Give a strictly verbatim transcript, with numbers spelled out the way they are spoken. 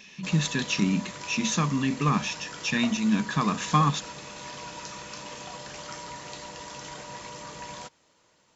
He kissed her cheek. She suddenly blushed, changing her colour fast.